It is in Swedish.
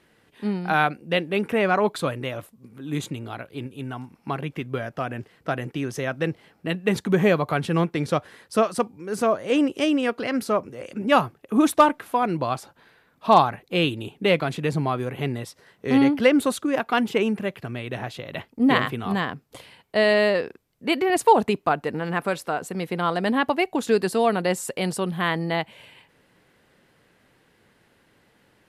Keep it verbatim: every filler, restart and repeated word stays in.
Mm. Uh, den, den kräver också en del lyssningar in, innan man riktigt börjar ta den, ta den till sig. Att den, den, den skulle behöva kanske någonting. Så, så, så, så Eini och Clem, så ja, hur stark fanbas har Eini? Det är kanske det som avgör hennes öde. Mm. Clem, så skulle jag kanske inte räkna med i det här skedet. Nej, nej. Uh, det, det är svårtippad den här första semifinalen. Men här på veckoslutet så ordnades en sån här